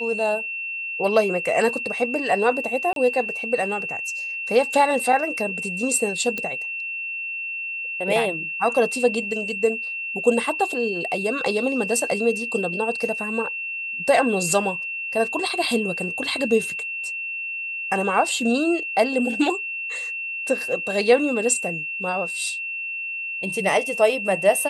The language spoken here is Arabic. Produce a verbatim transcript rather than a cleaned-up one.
وده والله ما كان، انا كنت بحب الانواع بتاعتها وهي كانت بتحب الانواع بتاعتي، فهي فعلا فعلا كانت بتديني السندوتشات بتاعتها. يعني تمام. حركه لطيفه جدا جدا. وكنا حتى في الايام ايام المدرسه القديمه دي كنا بنقعد كده فاهمه، بطريقه منظمه. كانت كل حاجه حلوه، كانت كل حاجه بيرفكت. انا ما اعرفش مين قال لماما تغ- تغيرني مدرسه تانية، ما اعرفش. انت نقلتي طيب مدرسة